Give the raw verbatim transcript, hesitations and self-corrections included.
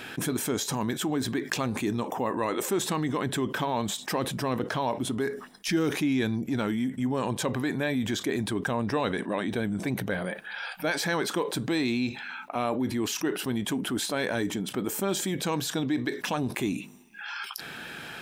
for the first time, it's always a bit clunky and not quite right. The first time you got into a car and tried to drive a car, it was a bit jerky and, you know, you, you weren't on top of it. Now you just get into a car and drive it, right? You don't even think about it. That's how it's got to be uh, with your scripts when you talk to estate agents. But the first few times it's going to be a bit clunky.